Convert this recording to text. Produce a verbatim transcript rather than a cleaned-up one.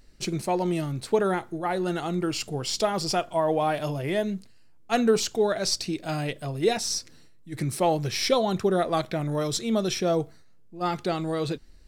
You can follow me on Twitter at Rylan underscore Stiles. It's at R Y L A N underscore S T I L E S. You can follow the show on Twitter at Lockdown Royals. Email the show, lockdownroyals at